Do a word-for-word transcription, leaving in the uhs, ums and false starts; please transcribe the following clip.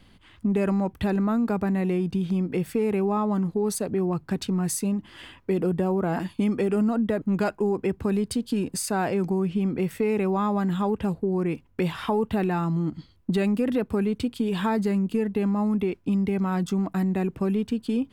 nder moftal manga bana leydi himɓe feere wawan hosa ɓe wakkati masin ɓe ɗo dawra. Himɓe ɗo nodda ngaɗoɓe politiki sa'ego himɓe feere wawan hauta hoore ɓe hauta laamu. Jangirde politiki ha jangirde maunde inde majum andal politiki